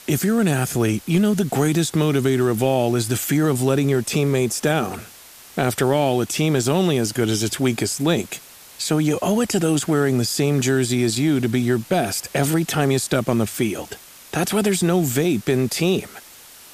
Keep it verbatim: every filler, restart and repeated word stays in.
If you're an athlete, you know the greatest motivator of all is the fear of letting your teammates down. After all, a team is only as good as its weakest link. So you owe it to those wearing the same jersey as you to be your best every time you step on the field. That's why there's no vape in team.